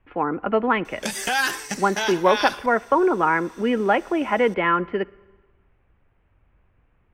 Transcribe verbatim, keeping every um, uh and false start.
form of a blanket. Once we woke up to our phone alarm, we likely headed down to the